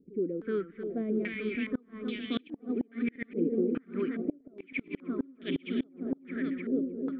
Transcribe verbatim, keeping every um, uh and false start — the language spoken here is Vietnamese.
chủ đầu tư và nhà thầu thi công, phó chủ tịch ủy ban nhân dân thành phố Hà Nội yêu cầu chủ đầu tư khẩn trương phối hợp